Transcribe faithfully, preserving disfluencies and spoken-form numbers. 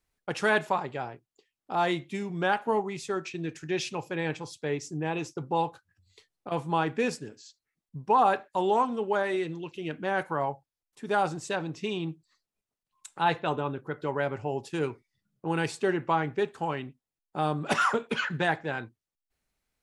a TradFi guy. I do macro research in the traditional financial space, and that is the bulk of my business. But along the way, in looking at macro, two thousand seventeen, I fell down the crypto rabbit hole too. And when I started buying Bitcoin um, back then,